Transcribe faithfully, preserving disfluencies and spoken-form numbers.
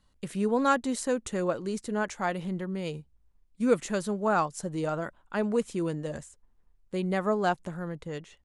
If you will not do so too, at least do not try to hinder me." "You have chosen well," said the other. "I am with you in this." They never left the hermitage.